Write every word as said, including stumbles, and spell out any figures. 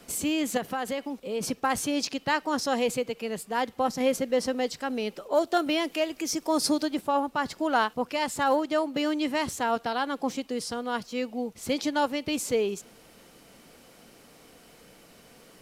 precisa fazer com que esse paciente que está com a sua receita aqui na cidade possa receber seu medicamento. Ou também aquele que se consulta de forma particular, porque a saúde é um bem universal, está lá na Constituição, no artigo cento e noventa e seis.